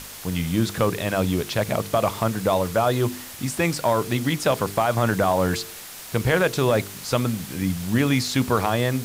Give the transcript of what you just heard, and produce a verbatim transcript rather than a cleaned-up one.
When you use code N L U at checkout, it's about a one hundred dollars value. These things are, they retail for five hundred dollars. Compare that to like some of the really super high-end